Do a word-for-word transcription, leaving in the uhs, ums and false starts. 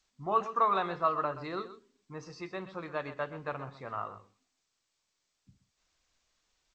Molts problemes al Brasil necessiten solidaritat internacional.